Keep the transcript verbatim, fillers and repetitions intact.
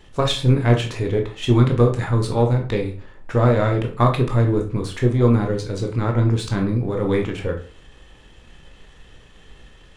Flushed and agitated, she went about the house all that day, dry-eyed, occupied with most trivial matters as if not understanding what awaited her.